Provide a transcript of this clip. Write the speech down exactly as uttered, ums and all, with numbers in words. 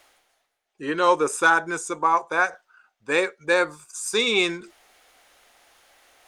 You know, the sadness about that, they they've seen